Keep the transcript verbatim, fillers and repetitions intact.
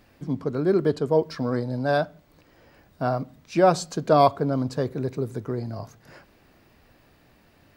And put a little bit of ultramarine in there, um, just to darken them and take a little of the green off.